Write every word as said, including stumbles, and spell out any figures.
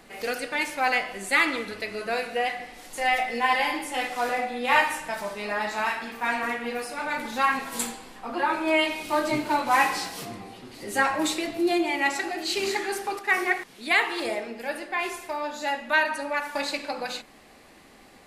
Drodzy Państwo, ale zanim do tego dojdę, chcę na ręce kolegi Jacka Popielarza i pana Mirosława Grzanki ogromnie podziękować za uświetnienie naszego dzisiejszego spotkania. Ja wiem, drodzy Państwo, że bardzo łatwo się kogoś